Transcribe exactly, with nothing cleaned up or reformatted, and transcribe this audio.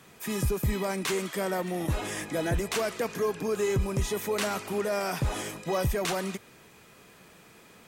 Filosofi wange nkalamu nga nalikwata problem nishefona kula bwafya wandi